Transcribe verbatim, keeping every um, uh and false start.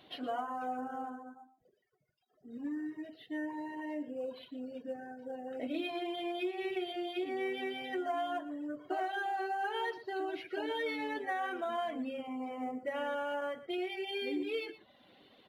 Шла ночная говорила, пастушка на мне, да ты не